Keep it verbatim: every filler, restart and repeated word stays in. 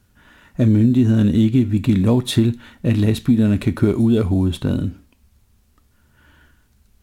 at myndighederne ikke vil give lov til, at lastbilerne kan køre ud af hovedstaden.